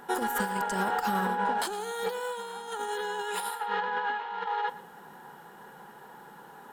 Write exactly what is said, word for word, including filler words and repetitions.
Go Philly dot com.